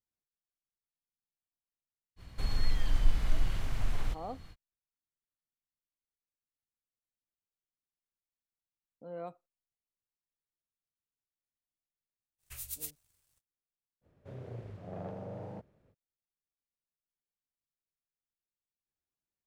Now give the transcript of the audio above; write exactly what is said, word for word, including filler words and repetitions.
Aha. Ja. Hm.